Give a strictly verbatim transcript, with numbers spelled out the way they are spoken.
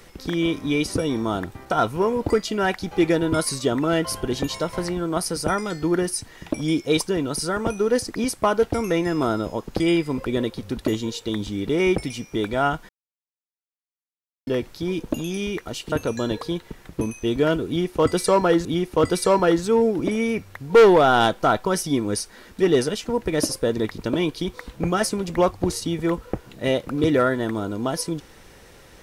Que, e é isso aí, mano. Tá, vamos continuar aqui pegando nossos diamantes pra gente tá fazendo nossas armaduras. E é isso aí, nossas armaduras e espada também, né, mano? Ok, vamos pegando aqui tudo que a gente tem direito de pegar. Daqui e acho que tá acabando aqui. Vamos pegando e falta só mais e falta só mais um e boa, tá, conseguimos. Beleza, acho que eu vou pegar essas pedras aqui também, que o máximo de bloco possível é melhor, né, mano? O máximo de...